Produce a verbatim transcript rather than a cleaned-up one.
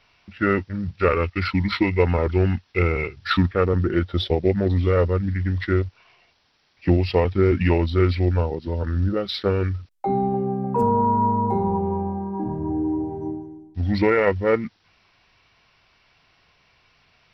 که این جرقه شروع شد و مردم شروع کردن به اعتصابات. ما روز اول می‌دیدیم که که ساعت یازده ظهر مغازه همه می‌بستن. روزهای اول